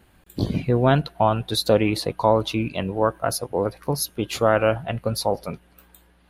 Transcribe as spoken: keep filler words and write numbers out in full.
He went on to study psychology and work as a political speechwriter and consultant.